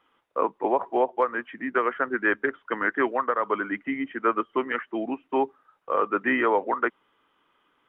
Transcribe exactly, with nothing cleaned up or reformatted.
په وخت په وخت باندې چې د غشنت د اپیکس کمیټې غونډه را بلل کیږي چې د څو میاشتو وروسته د دې یو غونډه